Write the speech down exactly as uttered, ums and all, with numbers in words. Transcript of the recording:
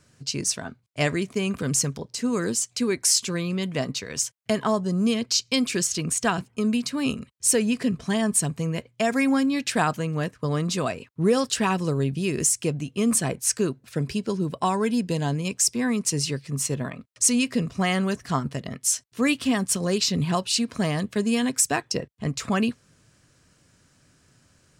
to choose from. Everything from simple tours to extreme adventures and all the niche, interesting stuff in between. So you can plan something that everyone you're traveling with will enjoy. Real traveler reviews give the inside scoop from people who've already been on the experiences you're considering. So you can plan with confidence. Free cancellation helps you plan for the unexpected. And twenty